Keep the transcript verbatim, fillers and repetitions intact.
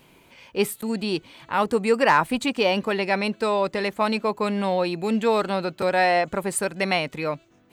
e studi autobiografici, che è in collegamento telefonico con noi. Buongiorno, dottore professor Demetrio.